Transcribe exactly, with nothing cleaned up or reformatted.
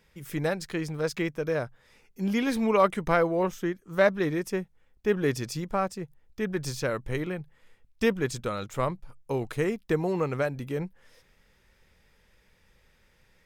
i finanskrisen. Hvad skete der der? En lille smule Occupy Wall Street. Hvad blev det til? Det blev til Tea Party. Det blev til Sarah Palin. Det blev til Donald Trump. Okay, dæmonerne vandt igen.